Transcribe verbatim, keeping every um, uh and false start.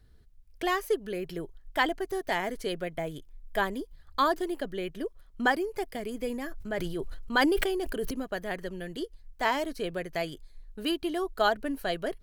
classic బ్లేడ్లు కలపతో తయారు చేయబడ్డాయి, కానీ ఆధునిక బ్లేడ్లు మరింత ఖరీదైన మరియు మన్నికైన కృత్రిమ పదార్థం నుండి తయారు చేయబడతాయి, వీటిలో కార్బన్ ఫైబర్